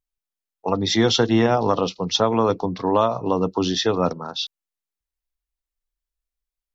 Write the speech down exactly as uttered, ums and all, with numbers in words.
La missió seria la responsable de controlar la deposició d'armes.